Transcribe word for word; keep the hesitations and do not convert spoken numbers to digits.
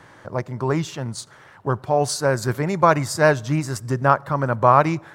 Like in Galatians, where Paul says, if anybody says Jesus did not come in a body,